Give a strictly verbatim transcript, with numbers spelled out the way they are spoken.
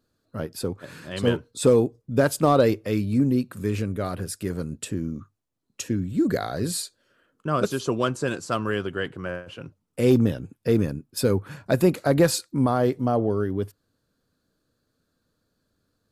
right? So, Amen. so, so that's not a, a unique vision God has given to, to you guys. No, it's that's, just a one sentence summary of the Great Commission. Amen. Amen. So I think, I guess my, my worry with